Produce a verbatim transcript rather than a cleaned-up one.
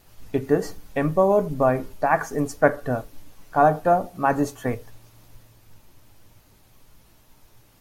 It is empowered by Tax Inspector, Collector Magistrate.